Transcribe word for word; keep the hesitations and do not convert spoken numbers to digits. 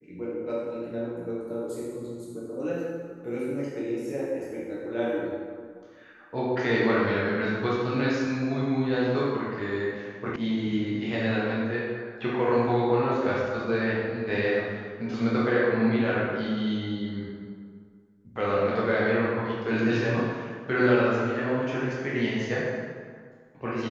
Y bueno, plata que finalmente me ha costado doscientos cincuenta dólares, pero es una experiencia espectacular, igual. Ok, bueno, mira, mi presupuesto no es muy, muy alto porque, porque y, y generalmente yo corro un poco con los gastos de, de eso. Entonces me tocaría como mirar y, perdón, me tocaría mirar un poquito el, el tema, pero la verdad sí me llama mucho la experiencia, porque sí